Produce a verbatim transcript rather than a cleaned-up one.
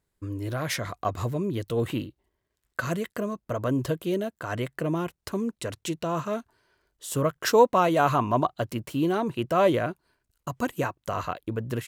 निराशः अभवं यतो हि कार्यक्रमप्रबन्धकेन कार्यक्रमार्थं चर्चिताः सुरक्षोपायाः मम अतिथीनां हिताय अपर्याप्ताः इव दृश्यन्ते।